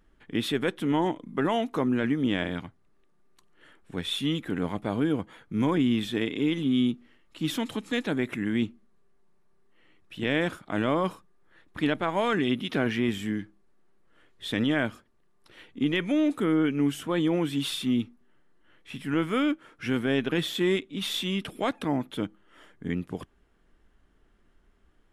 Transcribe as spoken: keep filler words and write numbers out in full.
et ses vêtements blancs comme la lumière. Voici que leur apparurent Moïse et Élie, qui s'entretenaient avec lui. Pierre, alors, prit la parole et dit à Jésus, « Seigneur, il est bon que nous soyons ici. Si tu le veux, je vais dresser ici trois tentes, une pour